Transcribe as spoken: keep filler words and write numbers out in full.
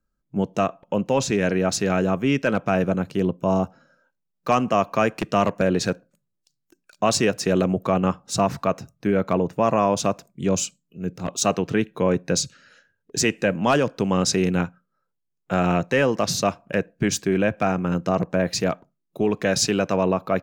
mutta on tosi eri asia ajaa viitenä päivänä kilpaa, kantaa kaikki tarpeelliset asiat siellä mukana, safkat, työkalut, varaosat, jos nyt satut rikkoa itsesi, sitten majoittumaan siinä ää, teltassa, että pystyy lepäämään tarpeeksi ja kulkea sillä tavalla kaikki